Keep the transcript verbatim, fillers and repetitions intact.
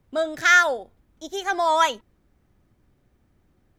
มึงเข้าอีขี้ขโมย